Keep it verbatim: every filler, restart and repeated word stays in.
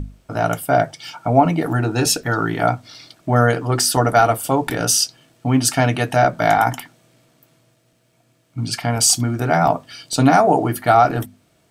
that effect. I want to get rid of this area where it looks sort of out of focus, and we just kind of get that back and just kind of smooth it out. So now what we've got is